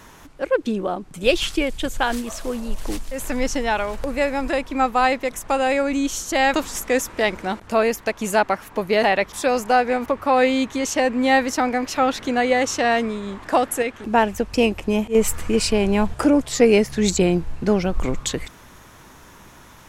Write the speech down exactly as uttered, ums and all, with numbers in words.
Robiłam dwieście czasami słoików. Jestem jesieniarą. Uwielbiam to, jaki ma vibe, jak spadają liście. To wszystko jest piękne. To jest taki zapach w powietrzu. Przyozdabiam pokoik jesiennie, wyciągam książki na jesień i kocyk. Bardzo pięknie jest jesienią. Krótszy jest już dzień, dużo krótszych.